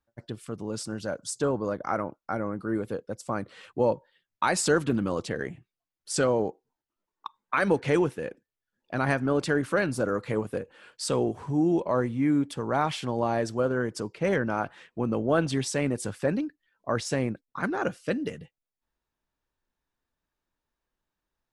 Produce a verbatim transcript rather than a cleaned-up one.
for the listeners that still be like, I don't, I don't agree with it. That's fine. Well, I served in the military, so I'm okay with it. And I have military friends that are okay with it. So who are you to rationalize whether it's okay or not when the ones you're saying it's offending are saying, I'm not offended?